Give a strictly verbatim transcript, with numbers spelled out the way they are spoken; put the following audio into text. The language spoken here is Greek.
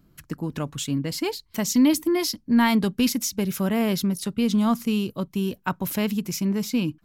τρόπου σύνδεσης. Θα συνέστηνες να εντοπίσει τις συμπεριφορές με τις οποίες νιώθει ότι αποφεύγει τη σύνδεση?